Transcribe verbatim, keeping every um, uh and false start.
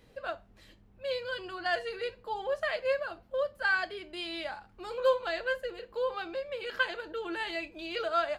ที่แบบมีเงินดูแลชีวิตกูผู้ชายที่แบบพูดจาดีๆอ่ะมึงรู้ไหมว่าชีวิตกูมันไม่มีใครมาดูแลอย่างนี้เลย